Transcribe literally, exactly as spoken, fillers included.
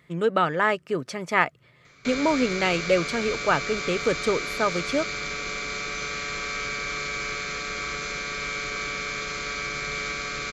nuôi bò lai kiểu trang trại. Những mô hình này đều cho hiệu quả kinh tế vượt trội so với trước.